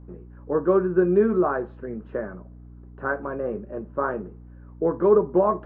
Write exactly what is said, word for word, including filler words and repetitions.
me. Or go to the new live stream channel, type my name and find me. Or go to Blog